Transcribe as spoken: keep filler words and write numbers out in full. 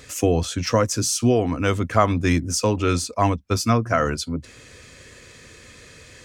force who tried to swarm and overcome the, the soldiers' armored personnel carriers.